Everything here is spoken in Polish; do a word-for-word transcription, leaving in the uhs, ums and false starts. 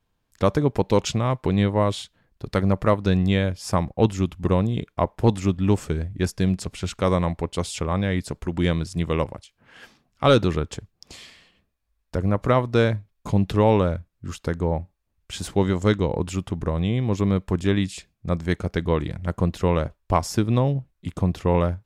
Dlatego potoczna, ponieważ to tak naprawdę nie sam odrzut broni, a podrzut lufy jest tym, co przeszkadza nam podczas strzelania i co próbujemy zniwelować. Ale do rzeczy. Tak naprawdę kontrolę już tego przysłowiowego odrzutu broni możemy podzielić na dwie kategorie. Na kontrolę pasywną i kontrolę